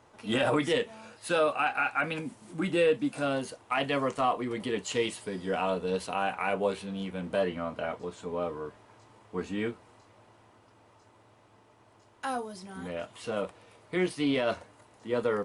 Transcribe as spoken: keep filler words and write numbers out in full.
Yeah, we did. So, I, I, I mean, we did because I never thought we would get a chase figure out of this. I, I wasn't even betting on that whatsoever. Was you? I was not. Yeah, so here's the uh, the other